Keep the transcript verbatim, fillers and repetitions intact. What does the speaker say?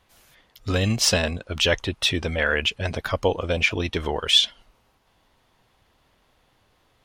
Lin Sen objected to the marriage and the couple eventually divorce.